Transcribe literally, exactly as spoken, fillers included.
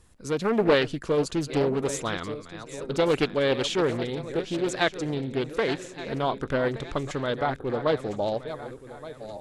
As I turned away, he closed his door with a slam, a delicate way of assuring me that he was acting in good faith and not preparing to puncture my back with a rifle ball.